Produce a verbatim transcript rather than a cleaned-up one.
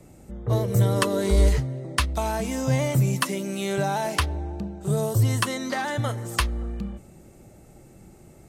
Oh no, yeah. Buy you anything you like, roses and diamonds.